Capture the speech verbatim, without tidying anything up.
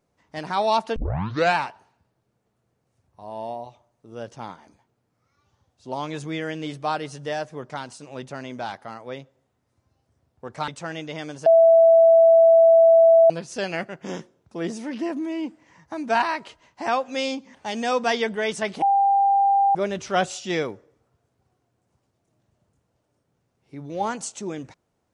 And how often? That. All the time. As long as we are in these bodies of death, we're constantly turning back, aren't we? We're constantly turning to Him and saying, I'm the sinner. Please forgive me. I'm back. Help me. I know by your grace I can't. I'm going to trust you. He wants to empower.